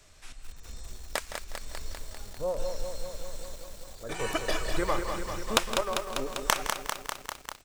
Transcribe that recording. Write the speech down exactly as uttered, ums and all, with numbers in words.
Vamos. Tema.